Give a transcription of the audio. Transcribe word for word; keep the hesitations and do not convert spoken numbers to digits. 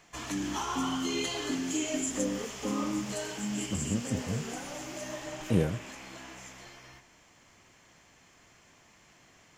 Mhm, mhm. Ja.